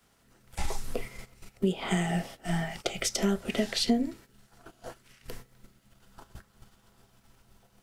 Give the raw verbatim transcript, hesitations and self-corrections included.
We have uh, textile production,